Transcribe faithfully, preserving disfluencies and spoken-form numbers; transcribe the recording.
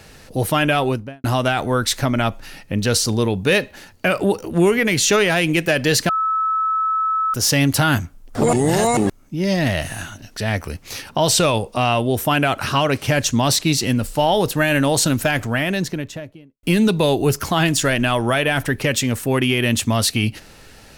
We'll find out with Ben how that works coming up in just a little bit. Uh, we're going to show you how you can get that discount at the same time. Yeah, exactly. Also, uh, we'll find out how to catch muskies in the fall with Randon Olson. In fact, Randon's going to check in in the boat with clients right now, right after catching a forty-eight inch muskie.